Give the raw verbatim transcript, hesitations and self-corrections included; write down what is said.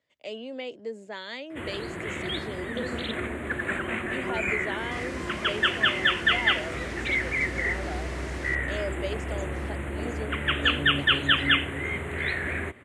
and you make design-based decisions. You have designs based on data, and based on user feedback.